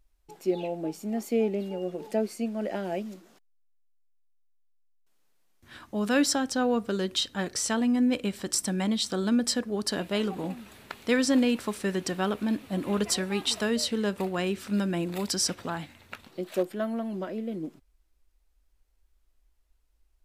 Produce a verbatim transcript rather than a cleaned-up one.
chia mồ mày xin nó xe lên nhiều hộ trao xin ngồi lại ai. Although Satawa Village are excelling in their efforts to manage the limited water available, there is a need for further development in order to reach those who live away from the main water supply.